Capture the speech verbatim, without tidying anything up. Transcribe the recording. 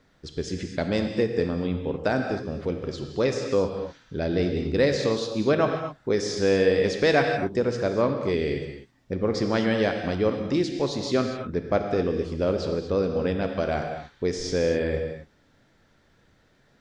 específicamente temas muy importantes como fue el presupuesto, la ley de ingresos y bueno, pues eh, espera Gutiérrez Cardón que el próximo año haya mayor disposición de parte de los legisladores, sobre todo de Morena, para pues eh,